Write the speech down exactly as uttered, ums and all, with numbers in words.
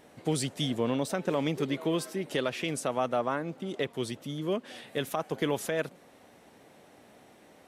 positivo, nonostante l'aumento dei costi, che la scienza vada avanti è positivo, e il fatto che l'offerta